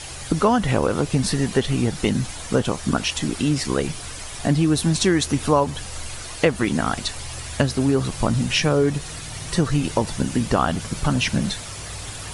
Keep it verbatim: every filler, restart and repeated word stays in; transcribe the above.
The god, however, considered that he had been let off much too easily, and he was mysteriously flogged every night, as the wheals upon him showed, till he ultimately died of the punishment.